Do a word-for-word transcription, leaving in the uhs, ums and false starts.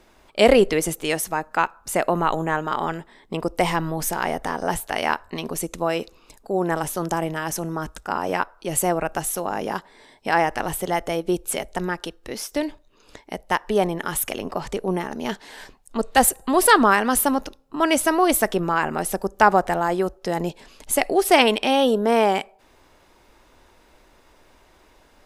Erityisesti jos vaikka se oma unelma on niin kuin tehdä musaa ja tällaista, ja niin kuin sit voi kuunnella sun tarinaa ja sun matkaa ja, ja seurata sua ja, ja ajatella silleen, että ei vitsi, että mäkin pystyn. Että pienin askelin kohti unelmia. Mutta tässä musamaailmassa, mutta monissa muissakin maailmoissa, kun tavoitellaan juttuja, niin se usein ei mene